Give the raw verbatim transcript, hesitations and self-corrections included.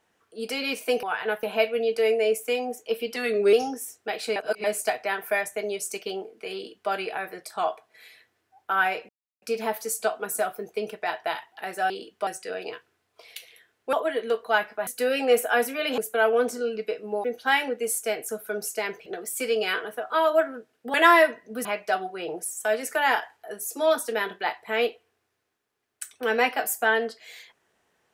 you do need to think right and off your head when you're doing these things. If you're doing wings, make sure your logo stuck down first, then you're sticking the body over the top. I did have to stop myself and think about that as I was doing it. What would it look like if I was doing this? I was really, but I wanted a little bit more. I've been playing with this stencil from Stampin', and it was sitting out, and I thought, oh, what? When I was I had double wings, so I just got out the smallest amount of black paint, my makeup sponge,